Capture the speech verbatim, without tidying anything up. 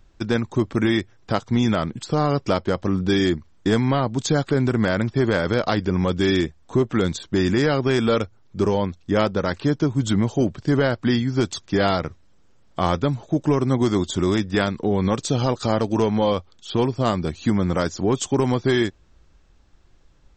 eden köpüri takminan üç sagatlap yapyldy. Emma bu çäklendirmäniň sebäbi aýdylmady. Köplenç beýle ýagdaýlar dron ýa-da raketa hüjümi howpy sebäpli ýüze çykýar. Adam hukuklaryna gözeçilik edýän onarça halkary gurama, şol sanda Human Rights Watch guramasy